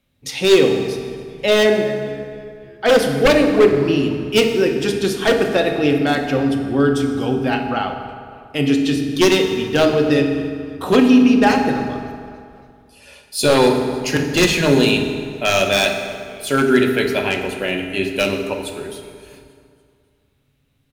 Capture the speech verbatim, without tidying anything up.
entails, and I guess what it would mean, it, like, just, just hypothetically, if Mac Jones were to go that route and just, just get it, be done with it, could he be back in a month? So traditionally, uh, that surgery to fix the ankle sprain is done with couple screws.